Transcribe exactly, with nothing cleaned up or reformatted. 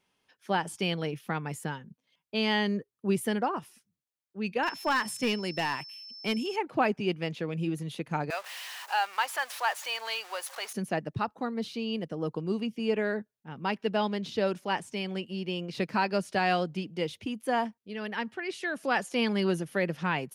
Flat Stanley from my son. And we sent it off. We got Flat Stanley back, and he had quite the adventure when he was in Chicago. Um, my son's Flat Stanley was placed inside the popcorn machine at the local movie theater. Uh, Mike the Bellman showed Flat Stanley eating Chicago-style deep dish pizza. You know, and I'm pretty sure Flat Stanley was afraid of heights.